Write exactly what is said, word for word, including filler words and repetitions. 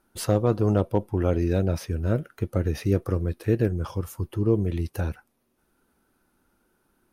Gozaba de una popularidad nacional que parecía prometer el mejor futuro militar.